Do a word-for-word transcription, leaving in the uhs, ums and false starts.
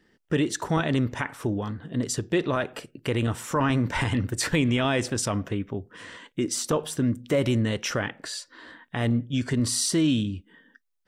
but it's quite an impactful one. And it's a bit like getting a frying pan between the eyes for some people. It stops them dead in their tracks. And you can see